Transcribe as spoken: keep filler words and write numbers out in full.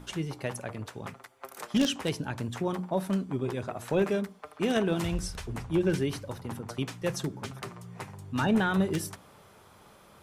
Ausschließlichkeitsagenturen. Hier sprechen Agenturen offen über ihre Erfolge, ihre Learnings und ihre Sicht auf den Vertrieb der Zukunft. Mein Name ist